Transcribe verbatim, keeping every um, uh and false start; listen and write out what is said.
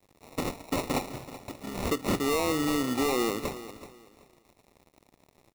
Сексуальный голос.